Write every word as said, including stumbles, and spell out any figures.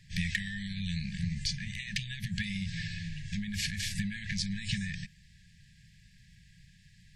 be a girl, and, and it'll never be. I mean, if, if the Americans are making it.